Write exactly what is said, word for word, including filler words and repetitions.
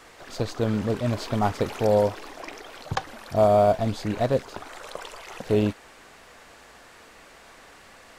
system within a schematic for uh, M C Edit. So you